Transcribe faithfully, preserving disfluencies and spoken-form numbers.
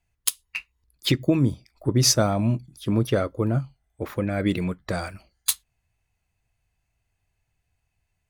Kikumi ku bisaamu kimu kyakuna ofuna abiri mu ttaano.